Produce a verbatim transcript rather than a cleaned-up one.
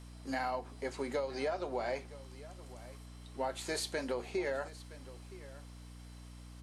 Now, if we go the other way, watch this spindle here.